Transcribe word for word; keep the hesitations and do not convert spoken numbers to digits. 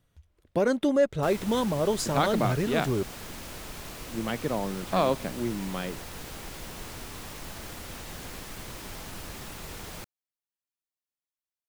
પરંતુ મેં ફ્લાઇટમાં મારો સામાન ભરેલો જોયો. We might get all in the time. Oh, okay. We might.